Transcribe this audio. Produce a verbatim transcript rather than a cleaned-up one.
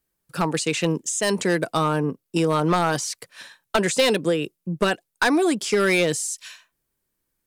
conversation centered on Elon Musk, understandably, but I'm really curious,